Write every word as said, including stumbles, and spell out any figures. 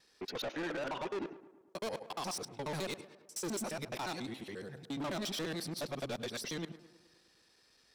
So I figured that out. Oh, awesome. Okay. Since I got you here, you know, sharing some stuff about that streaming.